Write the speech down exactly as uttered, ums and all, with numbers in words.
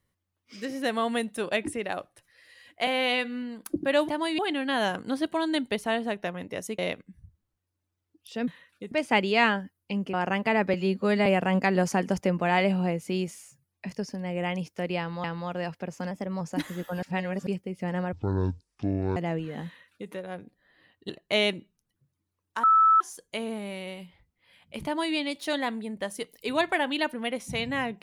This is the moment to exit out. Eh, pero está muy bien. Bueno, nada, no sé por dónde empezar exactamente, así que... Yo empezaría en que arranca la película y arrancan los saltos temporales, vos decís, esto es una gran historia de amor, de, amor de dos personas hermosas que se conocen en una fiesta y se van a amar para toda la vida. Literal. Eh, además, eh, está muy bien hecho la ambientación. Igual para mí la primera escena